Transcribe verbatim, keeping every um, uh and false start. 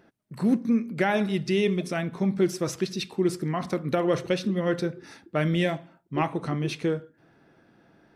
guten, geilen Idee mit seinen Kumpels was richtig Cooles gemacht hat. Und darüber sprechen wir heute bei mir, Marco Kamischke.